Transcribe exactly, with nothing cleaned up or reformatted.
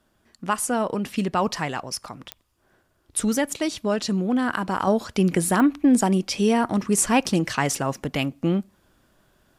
Wasser und viele Bauteile auskommt. Zusätzlich wollte Mona aber auch den gesamten Sanitär- und Recyclingkreislauf bedenken